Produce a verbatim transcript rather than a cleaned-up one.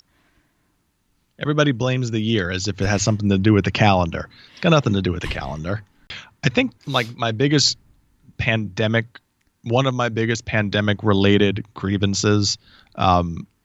Everybody blames the year as if it has something to do with the calendar. It's got nothing to do with the calendar. I think like my biggest pandemic, one of my biggest pandemic related grievances um,